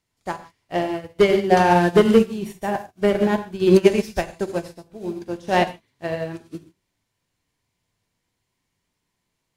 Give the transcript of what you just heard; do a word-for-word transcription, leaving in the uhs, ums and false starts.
eh, del, del leghista Bernardini rispetto a questo punto, cioè eh,